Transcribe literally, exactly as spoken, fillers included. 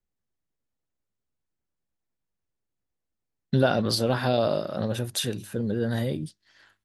لا بصراحة انا ما شفتش الفيلم ده نهائي.